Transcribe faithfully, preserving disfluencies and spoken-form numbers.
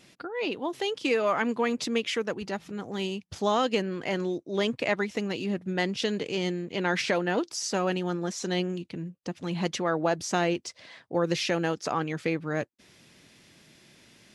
Great. Well, thank you. I'm going to make sure that we definitely plug and, and link everything that you had mentioned in, in our show notes. So anyone listening, you can definitely head to our website or the show notes on your favorite